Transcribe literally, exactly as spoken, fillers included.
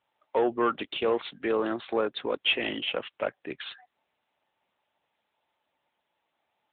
over the kill civilians led to a change of tactics.